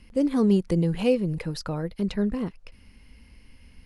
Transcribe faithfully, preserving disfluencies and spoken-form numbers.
Then he'll meet the New Haven Coast Guard and turn back.